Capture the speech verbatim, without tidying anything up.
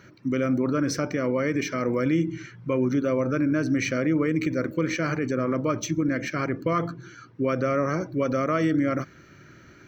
بلندبردن سطح عواید شهرولی با وجود آوردن نظم شهری و اینکه در کل شهر جلال آباد چگونه یک شهر پاک و دارای معیارهای